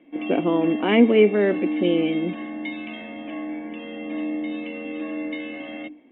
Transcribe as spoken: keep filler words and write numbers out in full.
at home. I waver between